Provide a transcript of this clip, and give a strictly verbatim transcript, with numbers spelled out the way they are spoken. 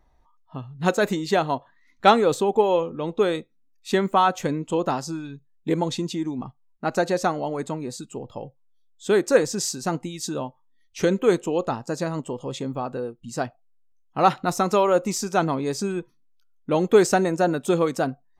好，那再提一下哈，刚刚有说过龙队先发全左打是联盟新纪录嘛，那再加上王维忠也是左投，所以这也是史上第一次哦，全队左打再加上左投先发的比赛。好了，那上周的第四战哦，也是龙队三连战的最后一战，